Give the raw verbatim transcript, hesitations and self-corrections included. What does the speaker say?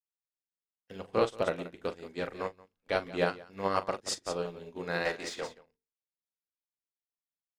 En los Juegos Paralímpicos de Invierno Gambia no ha participado en ninguna edición.